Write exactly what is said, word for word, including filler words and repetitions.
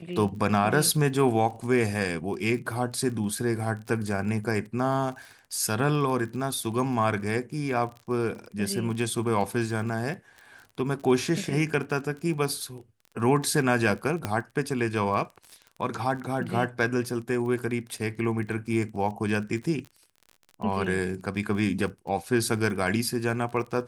तो great Banaras great. में जो वॉकवे है वो एक घाट से दूसरे घाट तक जाने का इतना सरल और इतना सुगम मार्ग है कि आप, जैसे जी मुझे सुबह ऑफिस जाना है तो मैं कोशिश यही जी करता था कि बस रोड से ना जाकर घाट पे चले जाओ आप। और घाट घाट जी घाट पैदल चलते हुए करीब छः किलोमीटर की एक वॉक हो जाती थी। और जी कभी कभी जब ऑफिस अगर गाड़ी से जाना पड़ता